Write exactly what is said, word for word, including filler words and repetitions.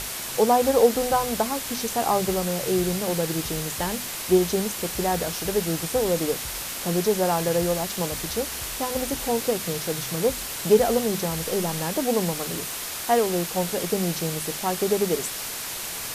Olayları olduğundan daha kişisel algılamaya eğilimli olabileceğimizden vereceğimiz tepkiler de aşırı ve duygusal olabilir. Kalıcı zararlara yol açmamak için kendimizi kontrol etmeye çalışmalı, geri alamayacağımız eylemlerde bulunmamalıyız. Her olayı kontrol edemeyeceğimizi fark edebiliriz.